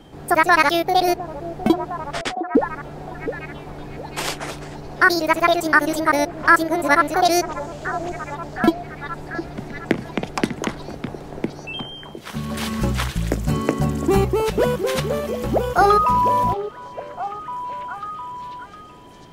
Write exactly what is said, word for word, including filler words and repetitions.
育ちは長く売れる。アピールが知られる新アフル新株。アーシングンズは感じ取れる。お